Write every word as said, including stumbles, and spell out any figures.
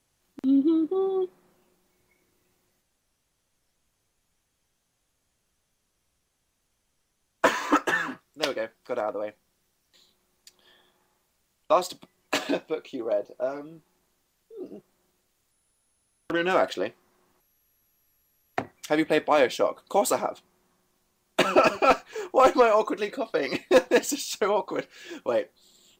Mm-hmm. There we go. Got it out of the way. Last book you read? Um, I don't know, actually. Have you played Bioshock? Of course I have. Why am I awkwardly coughing? This is so awkward. Wait.